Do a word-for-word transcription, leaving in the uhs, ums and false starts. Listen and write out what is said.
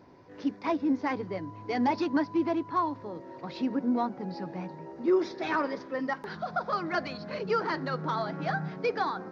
Keep tight inside of them. Their magic must be very powerful, or she wouldn't want them so badly. You stay out of this, Glinda. Oh, rubbish. You have no power here. Be gone.